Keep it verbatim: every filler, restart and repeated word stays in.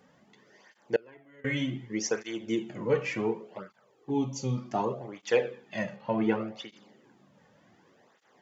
The library recently did a roadshow on Hu Tsu Tau Richard and Owyang Chi.